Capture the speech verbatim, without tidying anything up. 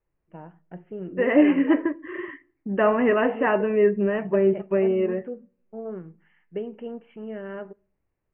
tá? Assim, meu Deus. Dá uma relaxada mesmo, né? Banho de É, é banheira. muito bom. Bem quentinha a água.